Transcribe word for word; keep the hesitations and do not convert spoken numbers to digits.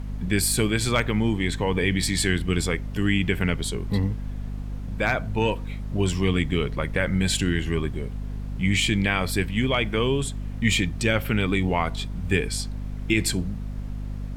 this. So this is like a movie. It's called the A B C series, but it's like three different episodes. Mm-hmm. That book was really good. Like that mystery is really good. You should now. So if you like those, you should definitely watch this. It's